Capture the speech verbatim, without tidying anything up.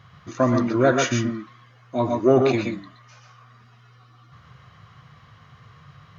from the direction of Woking.